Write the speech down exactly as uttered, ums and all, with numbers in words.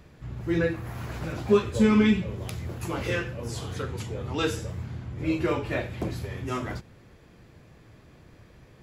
Bring that, that foot to me, to my hip, circle squat. Now listen, Nico Keck, young guys.